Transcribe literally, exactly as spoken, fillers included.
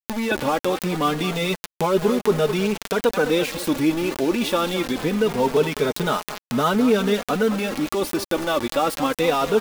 પૂર્વીય ઘાટોથી માંડીને ફળદ્રુપ નદી તટપ્રદેશ સુધીની ઓડિશાની વિભિન્ન ભૌગોલિક રચના નાની અને અનન્ય ઇકોસિસ્ટમના વિકાસ માટે આદર્શ